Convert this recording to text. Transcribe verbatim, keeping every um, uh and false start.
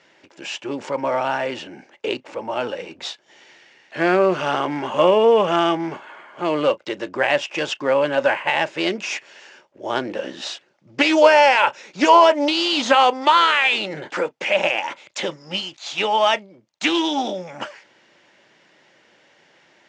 the stew from our eyes and ache from our legs. Ho hum, ho hum. Oh, look, did the grass just grow another half inch? Wonders. Beware! Your knees are mine! Prepare to meet your doom!